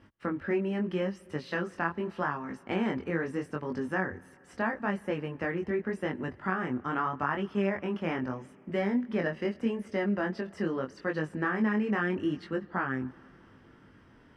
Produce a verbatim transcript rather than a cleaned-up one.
From premium gifts to show-stopping flowers and irresistible desserts, start by saving thirty-three percent with Prime on all body care and candles. Then get a fifteen stem bunch of tulips for just nine ninety-nine each with Prime.